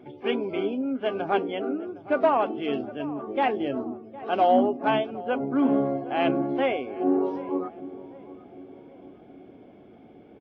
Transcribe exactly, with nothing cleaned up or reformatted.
string beans and onions, to barges and galleons, and all kinds of fruit and say.